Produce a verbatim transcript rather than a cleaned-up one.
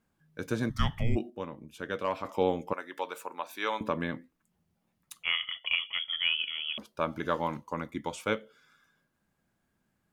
Este sentido, tú, bueno, sé que trabajas con, con equipos de formación, también está implicado con, con equipos F E P.